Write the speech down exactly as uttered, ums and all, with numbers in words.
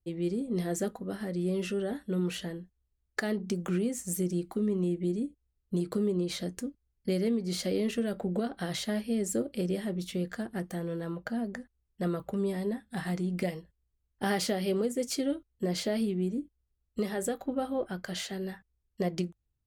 ibiri nihaza kuba hariyo enjura n'omushana kandi degrees ziri ikumi n'ibiri n'ikumi n'ishatu. Reero emigisha y'enjura kugwa aha shaaha ezo eri aha bicweka ataano na mukaaga na makumi ana ahari igana. Aha shaaha emwe z'ekiro na shaaha ibiri nihaza kubaho akashana na degrees